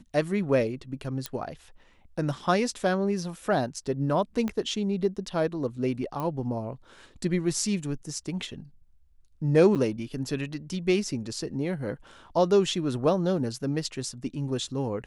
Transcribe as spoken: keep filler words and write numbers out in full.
every way to become his wife, and the highest families of France did not think that she needed the title of Lady Albemarle to be received with distinction. No lady considered it debasing to sit near her, although she was well known as the mistress of the English lord.